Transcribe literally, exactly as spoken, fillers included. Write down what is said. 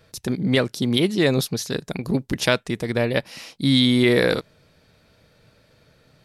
какие-то мелкие медиа, ну, в смысле, там, группы, чаты и так далее, и